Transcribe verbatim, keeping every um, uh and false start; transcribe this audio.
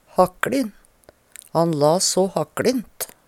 Haklin. Han la så haklint.